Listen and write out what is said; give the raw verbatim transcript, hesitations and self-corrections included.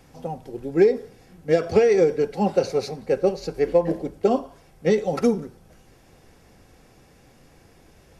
temps pour doubler, mais après, de trente à soixante-quatorze, ça ne fait pas beaucoup de temps, mais on double.